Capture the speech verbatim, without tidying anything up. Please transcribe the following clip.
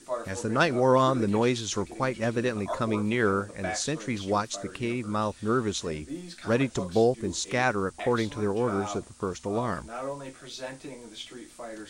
As the night wore on, the noises were quite evidently coming nearer, and the sentries watched the cave mouth nervously, ready to bolt and scatter according to their orders at the first alarm. Not only presenting the Street Fighter